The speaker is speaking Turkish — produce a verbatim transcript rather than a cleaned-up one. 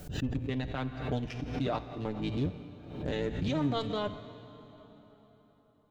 Şimdi Ben Efendi konuştuk diye aklıma geliyor. Ee, bir yandan da